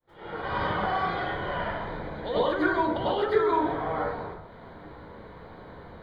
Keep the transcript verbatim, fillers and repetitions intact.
Pull it through, pull it through.